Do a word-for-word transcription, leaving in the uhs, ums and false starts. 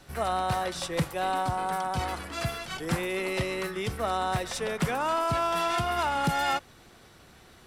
Vai chegar, ele vai chegar.